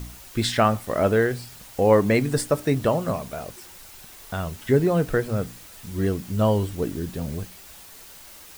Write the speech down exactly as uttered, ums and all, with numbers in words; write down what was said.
be strong for others, or maybe the stuff they don't know about. Um, you're the only person that really knows what you're doing with.